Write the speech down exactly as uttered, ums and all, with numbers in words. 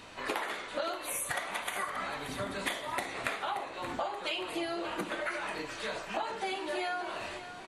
Oops. Oh, oh, thank you. Oh, thank you.